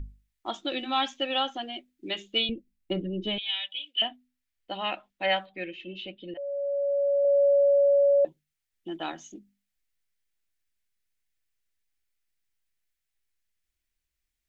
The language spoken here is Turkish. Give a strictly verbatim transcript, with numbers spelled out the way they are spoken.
Aslında üniversite biraz hani mesleğin edineceğin yer değil de daha hayat görüşünü şekilde ne dersin?